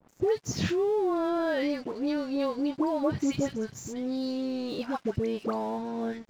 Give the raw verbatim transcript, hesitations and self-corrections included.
What's true? You, you, you, you go overseas just to sleep. How could they gone?